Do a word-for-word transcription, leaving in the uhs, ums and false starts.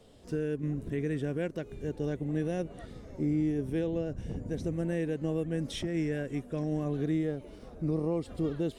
A igreja aberta a toda a comunidade e vê-la desta maneira novamente cheia e com alegria no rosto das